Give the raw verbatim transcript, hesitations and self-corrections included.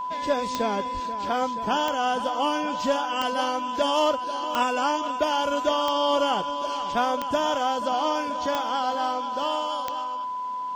کشد کمتر از آن که علمدار علم بردارد، کمتر از آن که علمدار